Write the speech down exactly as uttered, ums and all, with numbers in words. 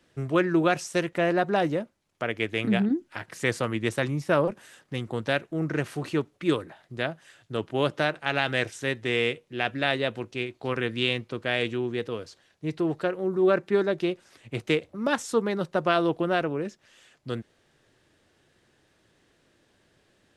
un buen lugar cerca de la playa, para que tenga uh-huh. acceso a mi desalinizador, de encontrar un refugio piola, ¿ya? No puedo estar a la merced de la playa porque corre viento, cae lluvia, todo eso. Necesito buscar un lugar piola que esté más o menos tapado con árboles, donde